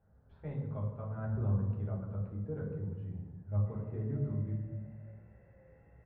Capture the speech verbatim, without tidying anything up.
Fényt kaptam, már tudom, hogy ki rakta ki. Török Józsi rakott ki egy YouTube